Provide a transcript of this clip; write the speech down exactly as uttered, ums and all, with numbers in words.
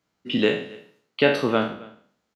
Pilet, quatre-vingts